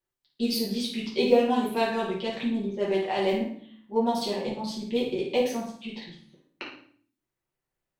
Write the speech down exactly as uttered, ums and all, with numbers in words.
Il se dispute également les faveurs de Catherine Elizabeth Allen, romancière émancipée et ex-institutrice.